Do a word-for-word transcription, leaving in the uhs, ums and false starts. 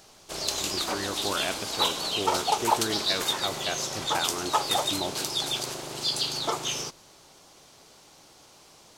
Three or four episodes for figuring out how best to balance its multi